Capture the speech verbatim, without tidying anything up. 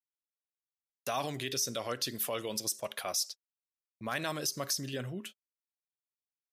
Darum geht es in der heutigen Folge unseres Podcasts. Mein Name ist Maximilian Huth.